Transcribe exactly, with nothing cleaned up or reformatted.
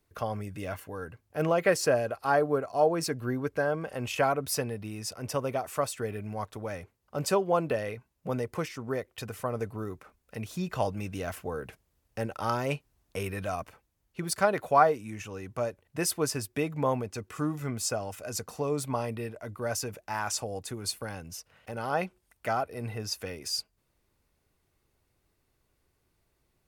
call me the F word. And like I said, I would always agree with them and shout obscenities until they got frustrated and walked away. Until one day, when they pushed Rick to the front of the group, and he called me the F word, and I ate it up. He was kind of quiet usually, but this was his big moment to prove himself as a close-minded, aggressive asshole to his friends, and I got in his face.